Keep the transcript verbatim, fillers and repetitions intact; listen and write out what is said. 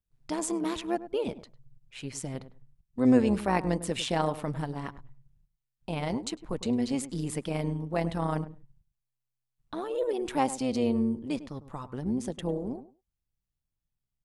"Doesn't matter a bit," she said, removing fragments of shell from her lap. And, to put him at his ease again, went on, "Are you interested in little problems at all?"